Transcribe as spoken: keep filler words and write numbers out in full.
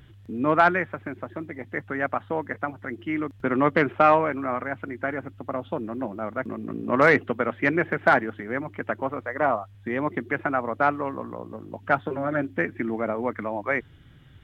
no darle esa sensación de que esto ya pasó, que estamos tranquilos, pero no he pensado en una barrera sanitaria, ¿cierto?, para Osorno. No, la verdad no, no, no lo he visto, pero si es necesario, si vemos que esta cosa se agrava, si vemos que empiezan a brotar los, los, los, los casos nuevamente, sin lugar a dudas que lo vamos a ver.